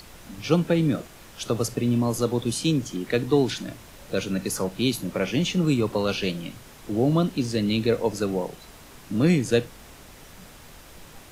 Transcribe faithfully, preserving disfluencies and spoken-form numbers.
Джон поймет, что воспринимал заботу Синтии как должное, даже написал песню про женщин в ее положении. Woman is the nigger of the world. Мы за...